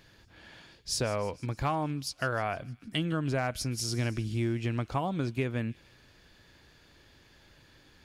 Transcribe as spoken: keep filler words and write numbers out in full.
So McCollum's or uh, Ingram's absence is going to be huge, and McCollum is given